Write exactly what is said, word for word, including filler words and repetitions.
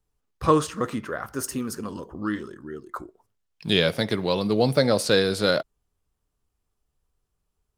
post-rookie draft, this team is going to look really, really cool. Yeah, I think it will. And the one thing I'll say is uh,